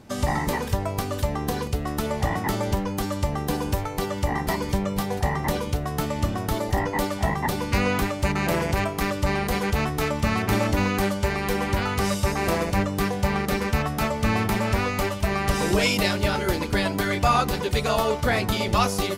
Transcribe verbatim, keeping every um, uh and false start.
Way down yonder in the cranberry bog lived a big old cranky boss. He